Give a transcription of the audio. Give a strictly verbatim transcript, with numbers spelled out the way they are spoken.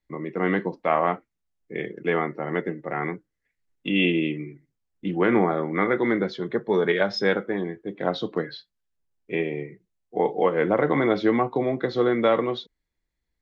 A mí también me costaba eh, levantarme temprano. Y, y bueno, una recomendación que podría hacerte en este caso, pues, eh, o, o es la recomendación más común que suelen darnos